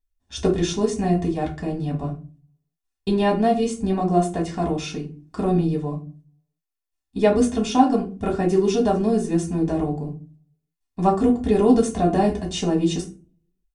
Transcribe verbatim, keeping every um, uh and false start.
что пришлось на это яркое небо. И ни одна весть не могла стать хорошей, кроме его. Я быстрым шагом проходил уже давно известную дорогу. Вокруг природа страдает от человечества.